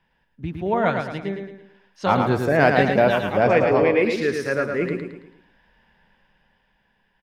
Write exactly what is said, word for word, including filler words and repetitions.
before us, nigga. So I'm just saying, I think that's that's like the way they should set up. They